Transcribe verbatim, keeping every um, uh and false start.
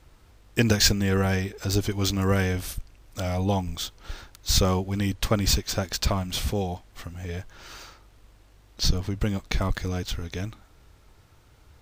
indexing the array as if it was an array of uh, longs. So we need twenty-six x times four from here. So if we bring up calculator again,